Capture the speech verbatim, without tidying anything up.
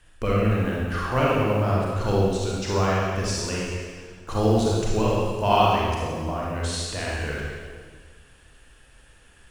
burn an incredible amount of coals to dry up this lake, coals at twelve farthings the miner's standard.